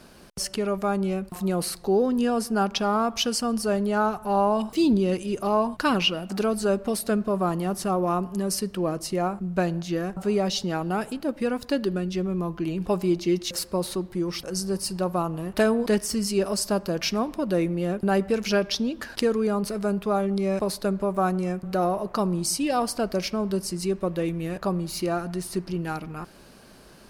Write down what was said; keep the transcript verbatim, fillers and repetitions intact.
Skierowanie wniosku nie oznacza przesądzenia o winie i o karze. W drodze postępowania cała sytuacja będzie wyjaśniana i dopiero wtedy będziemy mogli powiedzieć w sposób już zdecydowany. Tę decyzję ostateczną podejmie najpierw rzecznik, kierując ewentualnie postępowanie do komisji, a ostateczną decyzję podejmie komisja dyscyplinarna.